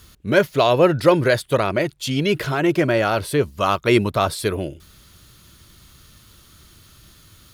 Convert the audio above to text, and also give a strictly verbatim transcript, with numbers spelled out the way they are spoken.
میں flower drum restaurant میں چینی کھانے کے معیار سے واقعی متاثر ہوں۔